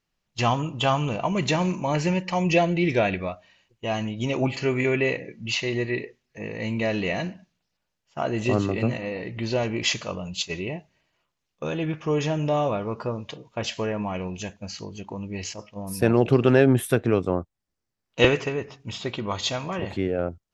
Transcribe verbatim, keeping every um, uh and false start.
Cam, camlı ama cam malzeme tam cam değil galiba. Yani yine ultraviyole bir şeyleri e, engelleyen sadece Anladım. e, güzel bir ışık alan içeriye. Öyle bir projem daha var. Bakalım to- kaç paraya mal olacak, nasıl olacak onu bir hesaplamam Senin lazım. oturduğun ev müstakil o zaman. Evet evet, müstakil bahçem var Çok ya. iyi ya.